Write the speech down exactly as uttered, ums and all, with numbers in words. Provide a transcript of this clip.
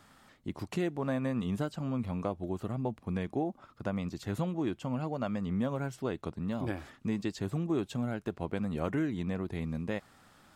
이 국회에 보내는 인사청문 경과 보고서를 한번 보내고 그다음에 이제 재송부 요청을 하고 나면 임명을 할 수가 있거든요. 네. 근데 이제 재송부 요청을 할 때 법에는 열흘 이내로 돼 있는데